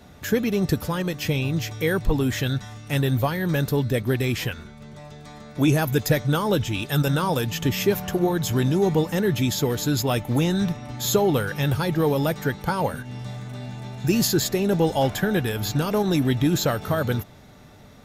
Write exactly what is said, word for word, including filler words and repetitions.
contributing to climate change, air pollution, and environmental degradation. We have the technology and the knowledge to shift towards renewable energy sources like wind, solar, and hydroelectric power. These sustainable alternatives not only reduce our carbon